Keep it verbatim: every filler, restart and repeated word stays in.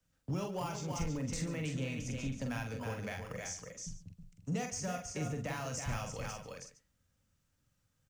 Will Washington win too many games to keep them out of the quarterback race? Next up is the Dallas Cowboys.